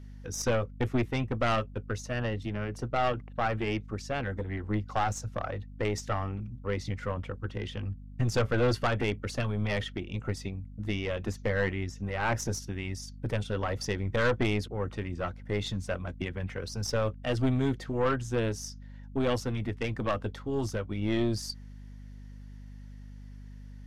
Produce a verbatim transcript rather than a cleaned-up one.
So if we think about the percentage, you know, it's about five to eight percent are going to be reclassified based on race neutral interpretation. And so for those five to eight percent, we may actually be increasing the uh, disparities in the access to these potentially life-saving therapies or to these occupations that might be of interest. And so as we move towards this, we also need to think about the tools that we use